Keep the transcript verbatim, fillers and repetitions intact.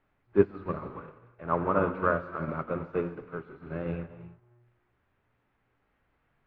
this is what I want. And I want to address, I'm not going to say the person's name,